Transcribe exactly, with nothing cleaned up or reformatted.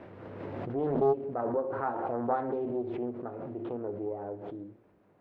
Dream big but work hard and one day these dreams might become a reality.